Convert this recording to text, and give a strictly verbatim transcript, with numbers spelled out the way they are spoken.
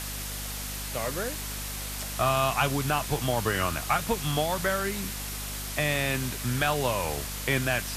Starberry? Uh, I would not put Marbury on there. I put Marbury and Mellow in that